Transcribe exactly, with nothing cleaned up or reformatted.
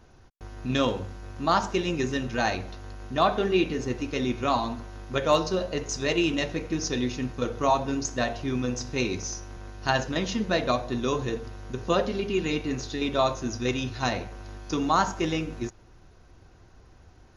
No, mass killing isn't right. Not only it is ethically wrong, but also it's very ineffective solution for problems that humans face. As mentioned by Doctor Lohit, the fertility rate in stray dogs is very high, so mass killing is